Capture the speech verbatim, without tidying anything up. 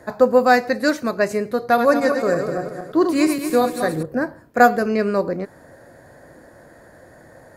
А то бывает, придешь в магазин, то того нет, то этого. Тут есть все абсолютно. Правда, мне много не...